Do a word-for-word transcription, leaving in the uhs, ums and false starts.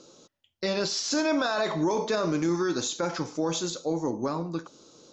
In a cinematic rope-down maneuver, the Special Forces overwhelmed the